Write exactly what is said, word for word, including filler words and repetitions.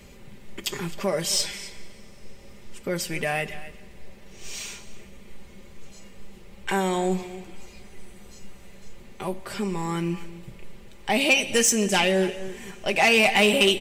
Of course. Of course we died. Ow. Oh, come on. I hate this entire... Like, I, I hate...